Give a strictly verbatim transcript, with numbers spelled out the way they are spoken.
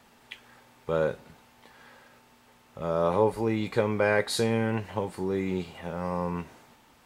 But uh, hopefully you come back soon. Hopefully um,